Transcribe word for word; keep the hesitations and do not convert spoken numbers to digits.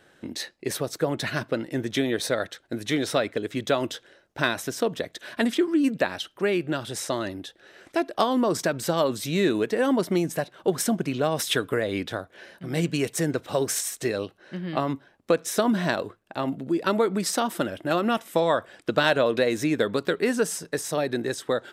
is what's going to happen in the junior cert, in the junior cycle, if you don't pass the subject. And if you read that, grade not assigned, that almost absolves you. It, it almost means that, oh, somebody lost your grade, or, or maybe it's in the post still. Mm-hmm. Um, but somehow, um, we and we're, we soften it. Now, I'm not for the bad old days either, but there is a, a side in this where